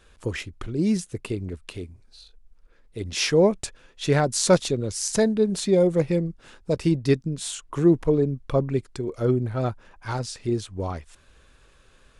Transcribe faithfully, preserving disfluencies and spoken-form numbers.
for she pleased the King of Kings. In short, she had such an ascendancy over him that he didn't scruple in public to own her as his wife.